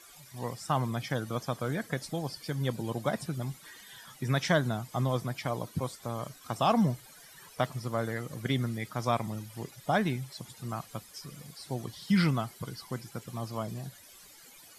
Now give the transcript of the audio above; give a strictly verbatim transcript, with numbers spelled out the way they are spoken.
в самом начале двадцатого века это слово совсем не было ругательным. Изначально оно означало просто казарму, так называли временные казармы в Италии. Собственно, от слова «хижина» происходит это название.